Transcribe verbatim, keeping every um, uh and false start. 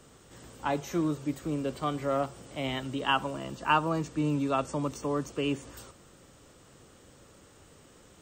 I choose between the Tundra and the Avalanche. Avalanche being you got so much storage space.